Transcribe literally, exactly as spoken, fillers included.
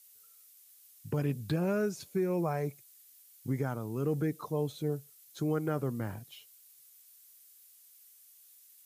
But it does feel like we got a little bit closer to another match.